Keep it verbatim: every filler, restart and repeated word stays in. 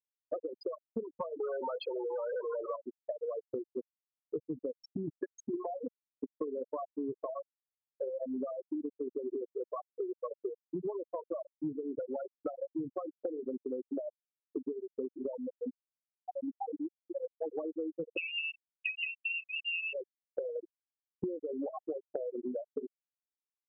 Okay, so I couldn't find very much anywhere anywhere about this satellite station. This is the T sixty model. It's for the Fox News Talk. And uh, this is going to be a Fox News Talk. We want to talk about using the lifestyle. We find plenty of information about the data stations on this. And I use that one thing to say. Here's a lot more quality investing.